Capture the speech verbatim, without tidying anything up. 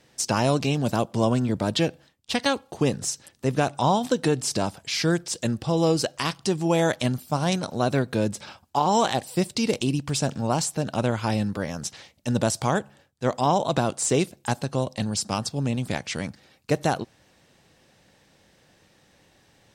Style game without blowing your budget? Check out Quince. They've got all the good stuff, shirts and polos, activewear, and fine leather goods, all at fifty to eighty percent less than other high-end brands. And the best part? They're all about safe, ethical, and responsible manufacturing. Get that